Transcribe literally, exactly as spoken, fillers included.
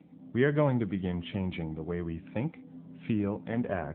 We are going to begin changing the way we think, feel, and act